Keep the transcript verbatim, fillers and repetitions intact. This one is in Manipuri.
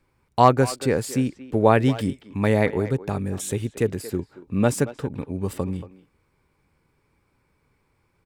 ꯑꯒꯁꯇ꯭ꯌ ꯑꯁꯤ ꯄꯨꯋꯥꯔꯤꯒꯤ ꯃꯌꯥꯏ ꯑꯣꯏꯕ ꯇꯥꯃꯤꯜ ꯁꯥꯍꯤꯇ꯭ꯌꯗꯁꯨ ꯃꯁꯛ ꯊꯣꯛꯅ ꯎꯕ ꯐꯪꯉꯤ꯫